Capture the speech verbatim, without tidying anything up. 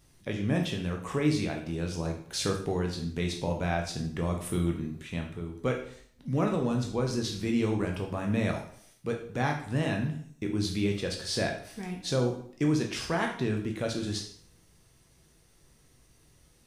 As you mentioned, there are crazy ideas like surfboards and baseball bats and dog food and shampoo. But one of the ones was this video rental by mail. But back then, it was V H S cassette. Right. So it was attractive because it was this